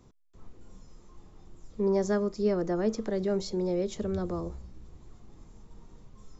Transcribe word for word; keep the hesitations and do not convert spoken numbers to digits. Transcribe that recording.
меня зовут ева давайте пройдемся меня вечером на бал